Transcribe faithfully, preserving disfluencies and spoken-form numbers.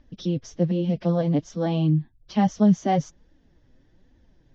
keeps the vehicle in its lane, Tesla says.